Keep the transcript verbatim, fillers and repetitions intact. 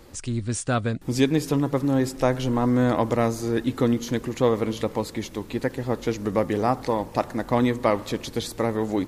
wystawy. Z jednej strony na pewno jest tak, że mamy obrazy ikoniczne, kluczowe wręcz dla polskiej sztuki, takie chociażby Babie Lato, Park na konie w Bałcie, czy też Sprawy Wójt.